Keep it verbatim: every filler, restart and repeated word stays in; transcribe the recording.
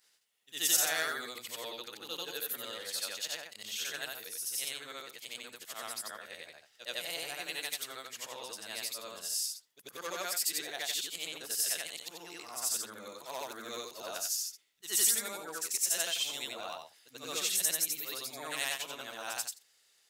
This tire removal control looked a little bit familiar, so I checked, and sure enough, it's the same remote that came with the Farmers Market bag. Yep, hey, I'm against remote controls and yes bonus. With the Prodox two, it actually came with a second totally awesome remote called Remote Plus. This remote works exceptionally well. The motion sensitivity feels more natural than my last